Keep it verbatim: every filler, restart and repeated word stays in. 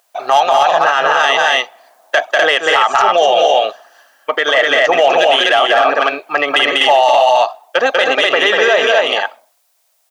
น้องพัฒนาได้จากเรทสามชั่วโมงมันเป็นเรทเรทชั่วโมงก็ดีแล้วแต่มันมันยังดีไม่พอแล้วถ้าเป็นไปเรื่อยๆเนี่ย